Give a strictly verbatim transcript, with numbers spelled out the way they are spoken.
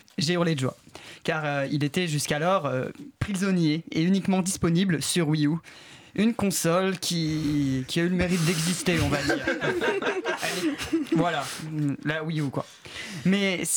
J'ai hurlé de joie, car euh, il était jusqu'alors euh, prisonnier et uniquement disponible sur Wii U. Une console qui, qui a eu le mérite d'exister, on va dire. Allez, voilà, la Wii U, quoi. Mais